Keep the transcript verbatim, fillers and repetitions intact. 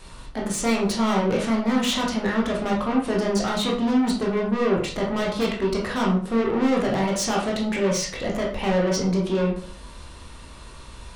At the same time, if I now shut him out of my confidence, I should lose the reward that might yet be to come for all that I had suffered and risked at that perilous interview.